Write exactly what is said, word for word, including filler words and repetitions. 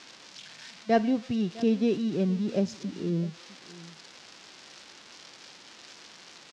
W P, K J E and D S T A.